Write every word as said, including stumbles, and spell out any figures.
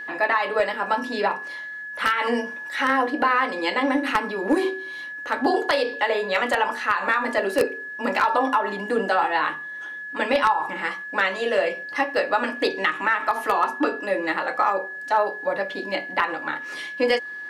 ก็ได้ด้วยนะคะบางทีแบบทานข้าวที่บ้านอย่างเงี้ยนั่งนั่งทานอยู่ผักบุ้งติดอะไรอย่างเงี้ยมันจะรำคาญมากมันจะรู้สึกเหมือนกับเอาต้องเอาลิ้นดุลตลอดเวลามันไม่ออกนะคะมานี่เลยถ้าเกิดว่ามันติดหนักมากก็ฟลอสปึกหนึ่งนะคะแล้วก็เอาเจ้าวอเตอร์พิกเนี่ยดันออกมาพิมจะ